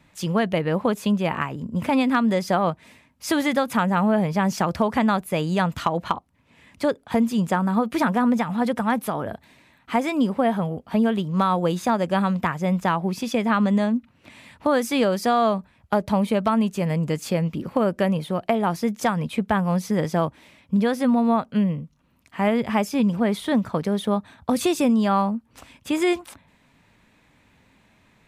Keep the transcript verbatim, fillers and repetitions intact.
警卫伯伯或清洁阿姨，你看见他们的时候，是不是都常常会很像小偷看到贼一样逃跑，就很紧张，然后不想跟他们讲话就赶快走了？还是你会很很有礼貌微笑的跟他们打声招呼，谢谢他们呢？或者是有时候呃，同学帮你捡了你的铅笔，或者跟你说哎，老师叫你去办公室的时候，你就是默默嗯，还还是你会顺口就说哦谢谢你哦。其实